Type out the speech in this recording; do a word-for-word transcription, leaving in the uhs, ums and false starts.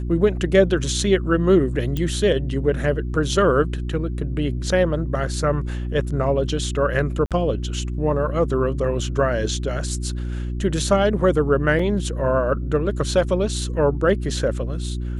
We went together to see it removed, and you said you would have it preserved till it could be examined by some ethnologist or anthropologist, one or other of those dryasdusts, to decide whether remains are dolichocephalus or brachycephalus,